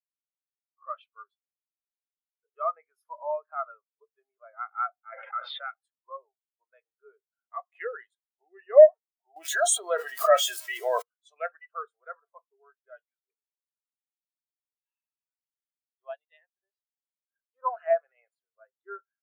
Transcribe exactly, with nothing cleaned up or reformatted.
crush person. Y'all niggas for all kind of looked at me like I I I, I shot too low for Megan Good. I'm curious. Who were your who was your celebrity crushes be or celebrity person, whatever the fuck the word you got used to? Do I need to answer this? You don't have an answer. Like you're